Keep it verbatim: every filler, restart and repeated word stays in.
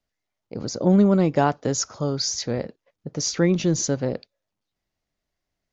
It was only when I got this close to it that the strangeness of it